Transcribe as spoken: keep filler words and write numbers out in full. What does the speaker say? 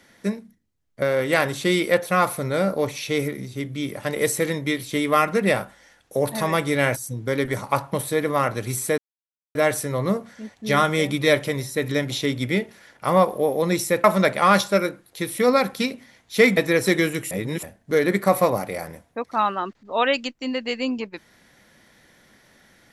Ee, yani şeyi etrafını o şehir şey, bir hani eserin bir şeyi vardır ya, ortama Evet. girersin, böyle bir atmosferi vardır, hissedersin onu, camiye Kesinlikle. giderken hissedilen bir şey gibi, ama o, onu hisset, etrafındaki ağaçları kesiyorlar ki şey medrese gözüksün, böyle bir kafa var yani. Çok anlamsız. Oraya gittiğinde dediğin gibi